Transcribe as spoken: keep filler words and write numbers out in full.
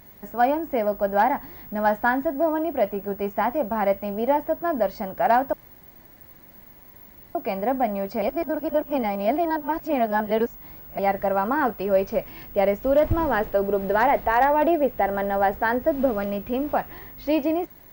સ્વયંસેવકો દ્વારા નવા સાંસદ ભવનની પ્રતિકૃતિ સાથે ભારતની વિરાસતના દર્શન કરાવતો કેન્દ્ર બન્યું છે. તૈયાર કરવામાં આવતી હોય છે ત્યારે સુરતમાં વાસ્તવ ગ્રુપ દ્વારા તારાવાડી વિસ્તારમાં નવા સાંસદ ભવનની થીમ પર શ્રીજીની